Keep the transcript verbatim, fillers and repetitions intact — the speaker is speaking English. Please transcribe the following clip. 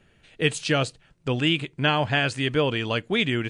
It's just the league now has the ability, like we do, to